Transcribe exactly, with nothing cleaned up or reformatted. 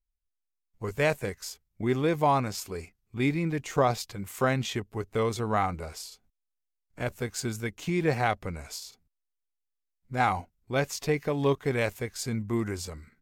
With ethics, we live honestly, leading to trust and friendship with those around us. Ethics is the key to happiness. Now, let's take a look at ethics in Buddhism.